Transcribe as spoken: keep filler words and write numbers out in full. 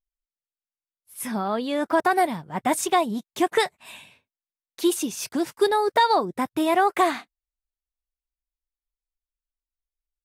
そういうことなら私が一曲、騎士祝福の歌を歌ってやろうか。